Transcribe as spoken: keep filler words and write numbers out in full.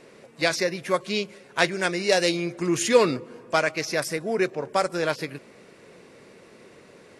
Ya se ha dicho aquí, hay una medida de inclusión para que se asegure por parte de la Secretaría